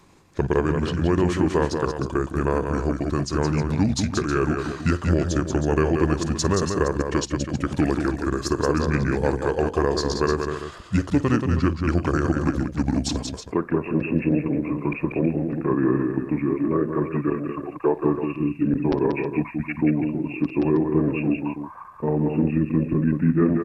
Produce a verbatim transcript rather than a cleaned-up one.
Tam právě namíří moje další otázka, konkrétně na jeho potenciální budoucí kariéru, jak moc je pro mladého tenisty cenné strávit čas u těchto legend, které jste právě zmínil, Alcaraz a Zverev. Jak to tady může jeho kariéru ovlivnit do budoucna? Tak já si myslím, že mu to může strašně pomoct té kariéře, protože ne každý den se potkáte s těmito hráči, to už světového tenisu. A myslím si, že ten celý týden